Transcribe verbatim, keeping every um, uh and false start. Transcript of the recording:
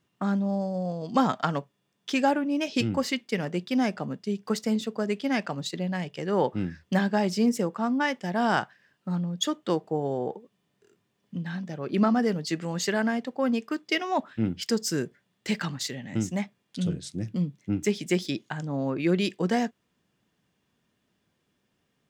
あの、まあ、あの、気軽にね、引っ越うん。しっていうのはできないかもって、引っ越し転職はできないかもしれないけど、うん。長い人生を考えたら、あの、ちょっとこう、なんだろう、今までの自分を知らないところに行くっていうのも、うん。一つ手かもしれないうん。ですね。うん。そうですね。うん。うん。ぜひぜひ、あの、より穏や